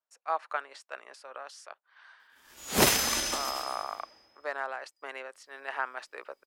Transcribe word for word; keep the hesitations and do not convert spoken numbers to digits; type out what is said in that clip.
Afganistanin sodassa ää, venäläiset menivät sinne, ne hämmästyivät,